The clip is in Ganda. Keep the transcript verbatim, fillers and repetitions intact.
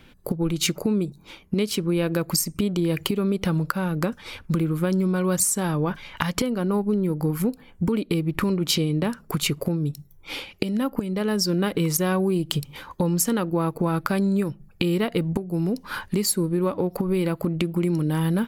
ku buli kikumi ne kibuyaga ku sipiidi ya kilomita mukaaga buli luvannyuma lwa ssaawa ate nga n'obunnyogovu buli ebitundu kyenda ku kikumi. Ennaku endala zonna eza wiiki omusana gwakwaka nnyo era ebbugumu lisuubirwa okubeera ku diguli munaana